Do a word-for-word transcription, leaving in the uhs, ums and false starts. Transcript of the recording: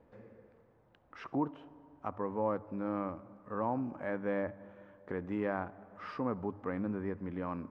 shkurt aprovohet në Rom edhe kredia shumë e butë prej nëntëdhjetë milion